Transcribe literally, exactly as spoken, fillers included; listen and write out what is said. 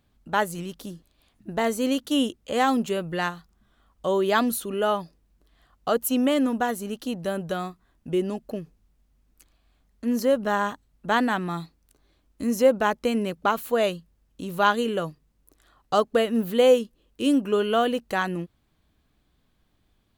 baziliki. Baziliki é-aonjɛbla ɔ̀ɔ̀yǎmsù lɔ́. Ɔtimɛ́nʋ baziliki dɛndɛn benúkú. Nzúeba bánama. Nzúeba tɛ́nɛ kpáfuɛ́ɛ ivoarilɔ. Ɔkpɛ nvléy ínglo lɔ́ líkanu.